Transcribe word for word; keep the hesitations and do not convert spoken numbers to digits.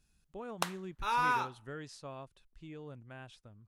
Boil mealy potatoes ah! very soft, peel and mash them.